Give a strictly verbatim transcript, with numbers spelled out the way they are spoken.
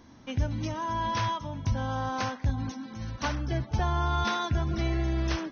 யாவும் தாகம் அந்த தாகம்